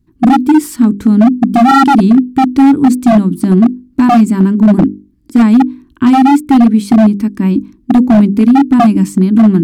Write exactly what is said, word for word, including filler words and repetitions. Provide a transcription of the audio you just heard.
British सावथुन दिहुनगिरि Peter उस्टिनवजों बानायजानांगौमोन, जाय आइरिश टेलिभिजननि थाखाय डकुमेन्टारि बानायगासिनो दंमोन।